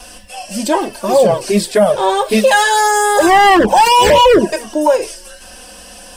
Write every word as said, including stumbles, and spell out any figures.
Is he drunk? He's oh, drunk. He's drunk. Oh, he's... Oh! Oh! Oh! Boy.